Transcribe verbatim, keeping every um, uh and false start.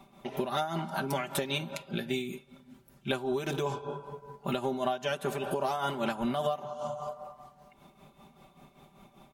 القرآن المعتني الذي له ورده وله مراجعته في القرآن وله النظر